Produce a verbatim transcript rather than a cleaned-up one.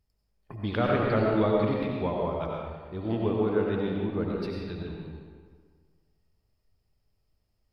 Bigarren kantua kritikoagoa da, egungo egoeraren inguruan hitz egiten du.